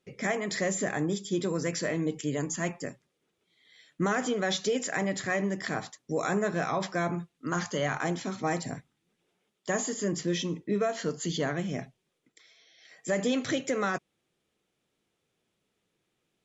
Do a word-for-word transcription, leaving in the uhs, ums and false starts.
kein Interesse an nicht-heterosexuellen Mitgliedern zeigte. Martin war stets eine treibende Kraft. Wo andere aufgaben, machte er einfach weiter. Das ist inzwischen über vierzig Jahre her. Seitdem prägte Martin